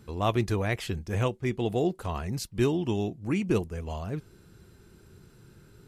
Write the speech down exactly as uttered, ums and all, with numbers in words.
Love into Action to help people of all kinds build or rebuild their lives.